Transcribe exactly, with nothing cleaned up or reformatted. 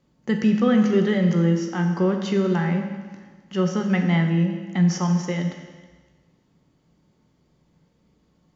The people included in the list are Goh Chiew Lye, Joseph McNally, and Som Said.